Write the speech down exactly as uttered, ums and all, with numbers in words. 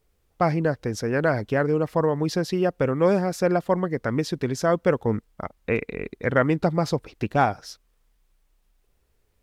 páginas te enseñan a hackear de una forma muy sencilla, pero no deja de ser la forma que también se utiliza hoy, pero con eh, eh, herramientas más sofisticadas.